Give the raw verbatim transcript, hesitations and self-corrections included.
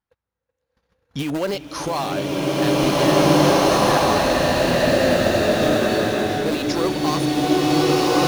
You wouldn't cry at the end. When he drove off.